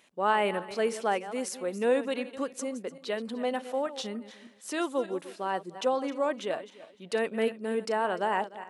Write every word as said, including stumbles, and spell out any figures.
Why, in a place like this, where nobody puts in but gentlemen a fortune, silver would fly the Jolly Roger. You don't make no doubt of that.